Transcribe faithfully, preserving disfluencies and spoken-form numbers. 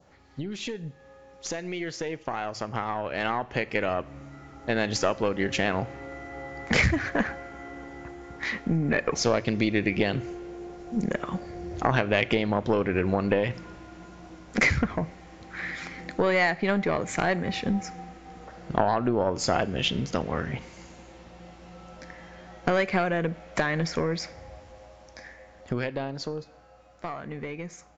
You should send me your save file somehow, and I'll pick it up, and then just upload to your channel. No. So I can beat it again. No. I'll have that game uploaded in one day. Well, yeah, if you don't do all the side missions. Oh, I'll do all the side missions, don't worry. I like how it had dinosaurs. Who had dinosaurs? Fallout New Vegas.